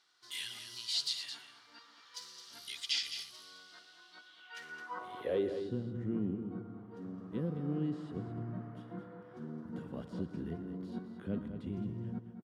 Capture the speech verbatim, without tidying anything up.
Я и сажу первый сад, двадцать лет как день.